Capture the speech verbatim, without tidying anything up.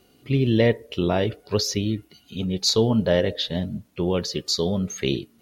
Simply let life proceed in its own direction towards its own fate.